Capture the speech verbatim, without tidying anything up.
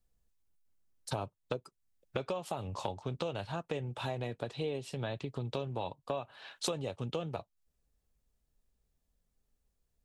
ครับแล้วกแล้วก็ฝั่งของคุณต้นอะถ้าเป็นภายในประเทศใช่ไหมที่คุณต้นบอกก็ส่วนใหญ่คุณต้นแบบ